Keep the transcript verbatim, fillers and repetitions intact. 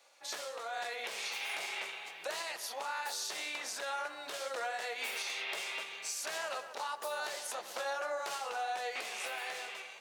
That's why she's underage. Said a papa, it's a federal